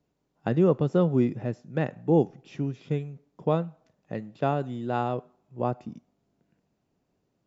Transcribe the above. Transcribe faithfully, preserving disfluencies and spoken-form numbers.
I knew a person who has met both Choo Keng Kwang and Jah Lelawati